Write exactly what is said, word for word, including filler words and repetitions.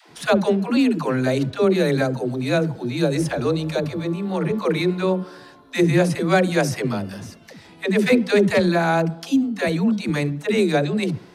Vamos a concluir con la historia de la comunidad judía de Salónica que venimos recorriendo desde hace varias semanas. En efecto, esta es la quinta y última entrega de una historia